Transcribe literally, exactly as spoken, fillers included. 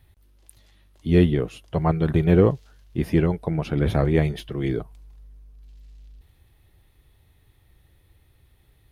Y ellos, tomando el dinero, hicieron como se les había instruido.